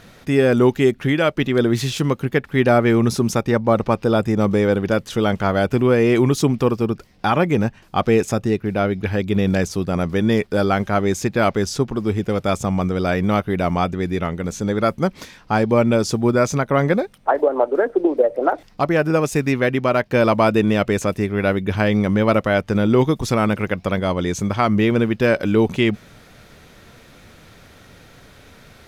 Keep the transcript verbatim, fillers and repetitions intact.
ලෝකයේ ක්‍රීඩා පිටිවල විශේෂම ක්‍රිකට් ක්‍රීඩාවේ උණුසුම් සතියක් බවට පත් වෙලා තියෙනවා මේ වන විටත් ශ්‍රී ලංකාව ඇතුළුව ඒ උණුසුම් තොරතුරුත් අරගෙන අපේ සතියේ ක්‍රීඩා විග්‍රහය ගෙන එන්නයි සූදානම් වෙන්නේ. ලංකාවේ සිට අපේ සුපුරුදු හිතවතා සම්බන්ධ වෙලා ඉන්නවා ක්‍රීඩා මාධ්‍යවේදී රංගන සෙනවිරත්න. ආයුබෝවන් සුබෝදෑසනක් රංගන. ආයුබෝවන් මధుර සුබෝදෑසනක්. අපි අද දවසේදී වැඩි බරක් ලබා දෙන්නේ අපේ සතියේ ක්‍රීඩා විග්‍රහයෙන් මෙවර පැවැත්වෙන ලෝක කුසලාන ක්‍රිකට් තරඟාවලිය සඳහා මේ වන විට ලෝකයේ